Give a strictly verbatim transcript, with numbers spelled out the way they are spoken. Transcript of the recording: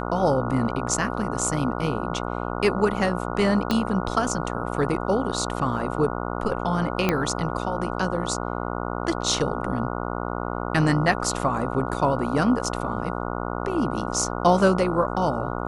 all been exactly the same age, it would have been even pleasanter for the oldest five would put on airs and call the others the children, and the next five would call the youngest five babies, although they were all